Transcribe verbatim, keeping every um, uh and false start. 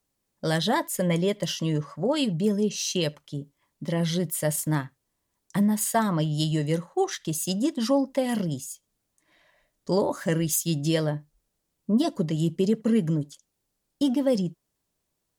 Ложатся на летошнюю хвою белые щепки, дрожит сосна, а на самой ее верхушке сидит желтая рысь. Плохо рысье дело, некуда ей перепрыгнуть. И говорит: